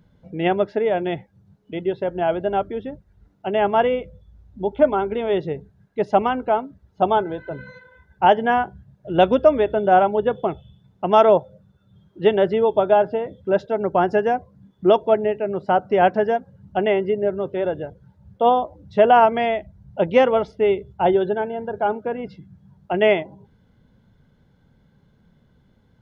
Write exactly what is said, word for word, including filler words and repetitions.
નિયામકશ્રી અને ડીડીઓ સાહેબને આવેદન આપ્યું છે અને અમારી મુખ્ય માંગણીઓ એ છે કે સમાન કામ સમાન વેતન. આજના લઘુત્તમ વેતન ધારા મુજબ પણ અમારો જે નજીવો પગાર છે ક્લસ્ટરનો પાંચ હજાર, બ્લોક કોર્ડિનેટરનો સાતથી આઠ હજાર અને એન્જિનિયરનો તેર હજાર. તો છેલ્લા અમે અગિયાર વર્ષથી આ યોજનાની અંદર કામ કરીએ છીએ અને